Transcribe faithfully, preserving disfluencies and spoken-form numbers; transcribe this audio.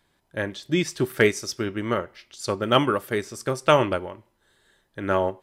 And these two faces will be merged, so the number of faces goes down by one. And now